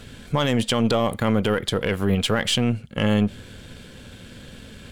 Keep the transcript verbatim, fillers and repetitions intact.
My name is John Dark. I'm a director at Every Interaction, and